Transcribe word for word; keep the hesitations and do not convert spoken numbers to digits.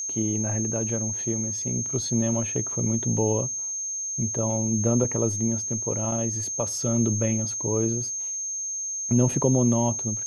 que na realidade era um filme, assim, para o cinema eu achei que foi muito boa. Então, dando aquelas linhas temporais, espaçando bem as coisas. Não ficou monótono,